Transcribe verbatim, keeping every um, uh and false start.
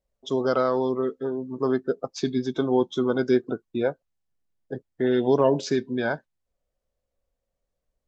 वगैरह और अ, मतलब एक अच्छी डिजिटल वॉच मैंने देख रखी है। एक वो राउंड शेप में है।